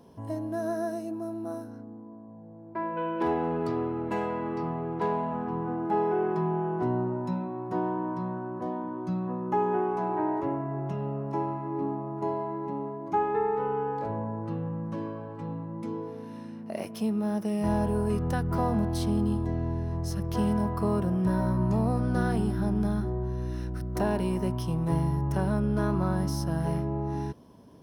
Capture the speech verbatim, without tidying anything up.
and I, mama.駅まで歩いた小道に咲き残る名もない花、二人で決めた名前さえ